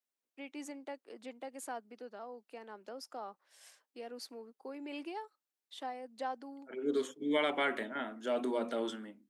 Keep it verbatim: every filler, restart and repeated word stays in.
प्रीति जिंटा जिंटा के साथ भी तो था वो, क्या नाम था उसका यार उस मूवी, कोई मिल गया शायद, जादू। अरे वो तो शुरू वाला पार्ट है ना, जादू आता है उसमें।